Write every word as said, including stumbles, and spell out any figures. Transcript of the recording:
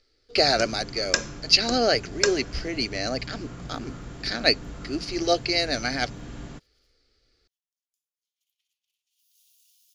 look at him, I'd go, y'all are like really pretty, man. Like I'm, I'm kind of goofy looking, and I have